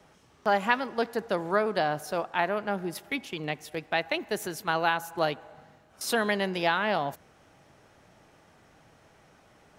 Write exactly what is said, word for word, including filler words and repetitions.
So I haven't looked at the rota, so I don't know who's preaching next week, but I think this is my last, like, sermon in the aisle.